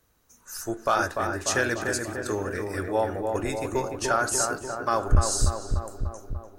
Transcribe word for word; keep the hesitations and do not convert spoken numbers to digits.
Fu padre del celebre scrittore e uomo politico Charles Maurras.